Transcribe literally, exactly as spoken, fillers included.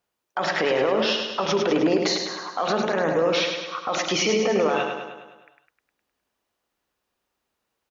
Els creadors, els oprimits, els emprenedors, els qui senten la